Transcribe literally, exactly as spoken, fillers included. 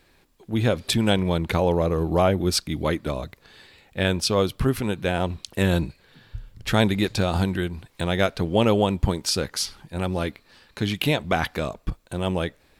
We have two ninety-one Colorado Rye Whiskey White Dog. And so I was proofing it down and trying to get to one hundred, and I got to one oh one point six. And I'm like, because you can't back up. And I'm like,